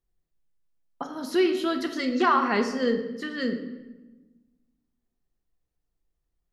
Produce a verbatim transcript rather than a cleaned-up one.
哦，所以说就是要还是就是